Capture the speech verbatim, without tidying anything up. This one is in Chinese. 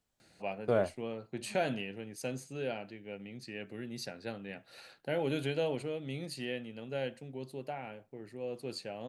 吧，他就对，说会劝你说你三思呀，这个民营企业不是你想象的那样。但是我就觉得，我说民营企业你能在中国做大或者说做强，